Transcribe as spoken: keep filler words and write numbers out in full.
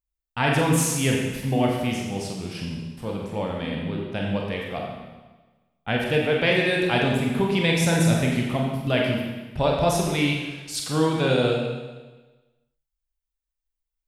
I don't see a more feasible solution for the Florida main than what they've got. I've debated it. I don't think cookie makes sense. I think you com like you possibly screw the